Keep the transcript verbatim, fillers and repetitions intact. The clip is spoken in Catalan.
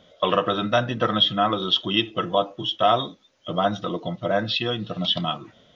El representant internacional és escollit per vot postal abans de la conferència internacional.